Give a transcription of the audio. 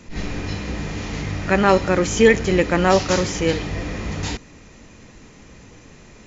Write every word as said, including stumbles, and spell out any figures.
канал карусель телеканал карусель